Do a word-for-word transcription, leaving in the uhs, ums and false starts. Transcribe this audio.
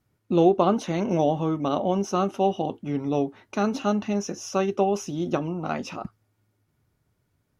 老闆請我去馬鞍山科學園路間餐廳食西多士飲奶茶